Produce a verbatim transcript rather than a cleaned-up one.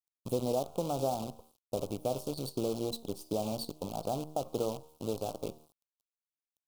venerat com a sant per diverses esglésies cristianes i com a sant patró de Derry.